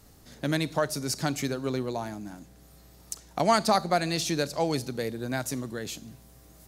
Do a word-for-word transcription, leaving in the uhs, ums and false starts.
and many parts of this country that really rely on that. I want to talk about an issue that's always debated, and that's immigration.